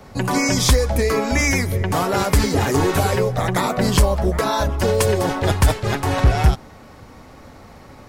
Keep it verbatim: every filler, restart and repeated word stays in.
Qui jette livre dans la vie, ayo gayo, caca pigeon pour gâteau.